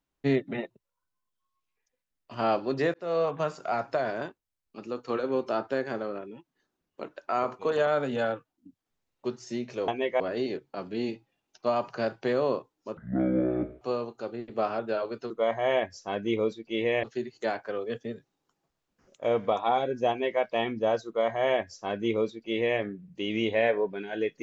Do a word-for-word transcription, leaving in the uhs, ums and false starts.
जी, मैं हाँ, मुझे तो बस आता है, मतलब थोड़े बहुत आता है खाना बनाना। बट आपको ओके। यार यार कुछ सीख लो खाने का। भाई। अभी तो आप घर पे हो, मतलब कभी बाहर जाओगे तो चुका है, शादी हो चुकी है। फिर क्या करोगे फिर? अ, बाहर जाने का टाइम जा चुका है, शादी हो चुकी है, बीवी है वो बना लेती